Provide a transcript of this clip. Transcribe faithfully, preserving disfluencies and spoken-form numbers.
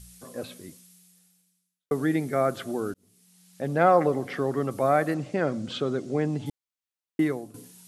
S V. So reading God's word. And now, little children, abide in him, so that when he is revealed,